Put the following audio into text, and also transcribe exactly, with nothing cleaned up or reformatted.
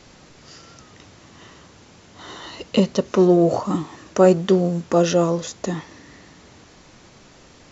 это плохо пойду пожалуйста